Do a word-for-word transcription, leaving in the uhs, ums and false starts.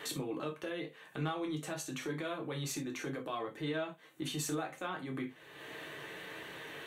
Small update, and now when you test a trigger, when you see the trigger bar appear, if you select that, you'll be